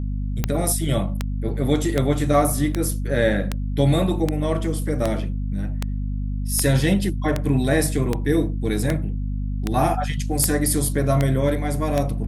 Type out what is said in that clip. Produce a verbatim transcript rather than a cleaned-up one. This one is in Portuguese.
Então, assim, ó, eu, eu vou te, eu vou te dar as dicas, é, tomando como norte a hospedagem, né? Se a gente vai para o leste europeu, por exemplo, lá a gente consegue se hospedar melhor e mais barato,